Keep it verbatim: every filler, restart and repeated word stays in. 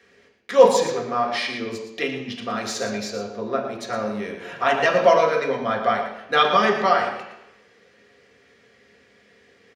Gutted when Mark Shields dinged my semicircle, let me tell you. I never borrowed anyone my bike. Now my bike